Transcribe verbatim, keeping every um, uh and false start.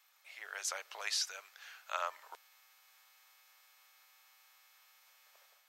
here as I place them. Um,